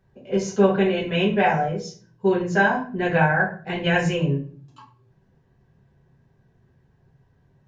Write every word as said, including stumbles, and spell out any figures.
is spoken in main valleys, Hunza, Nagar, and Yazin.